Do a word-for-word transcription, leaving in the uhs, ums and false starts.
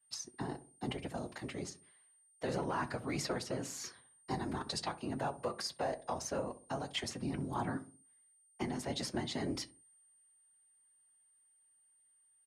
uh, underdeveloped countries. There's a lack of resources, and I'm not just talking about books, but also electricity and water. And as I just mentioned,